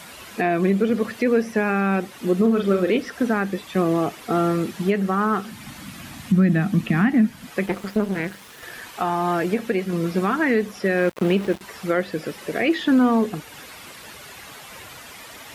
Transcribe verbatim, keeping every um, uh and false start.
Мені дуже б хотілося в одну важливу річ сказати, що є два види океарів, таких основних. Їх по-різному називають committed versus aspirational.